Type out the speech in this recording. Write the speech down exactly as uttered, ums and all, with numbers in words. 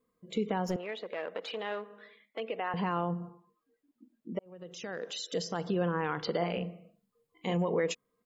two thousand years ago. But, you know, think about how they were the church, just like you and I are today, and what we're